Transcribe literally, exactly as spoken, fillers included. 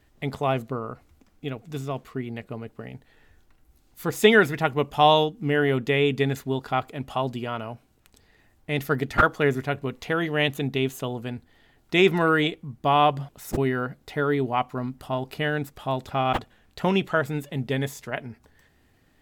and Clive Burr. You know, this is all pre-Nico McBrain. For singers, we talked about Paul Mary O'Day, Dennis Wilcock, and Paul Di'Anno. And for guitar players, we talked about Terry Ranson, Dave Sullivan, Dave Murray, Bob Sawyer, Terry Wapram, Paul Cairns, Paul Todd, Tony Parsons, and Dennis Stratton.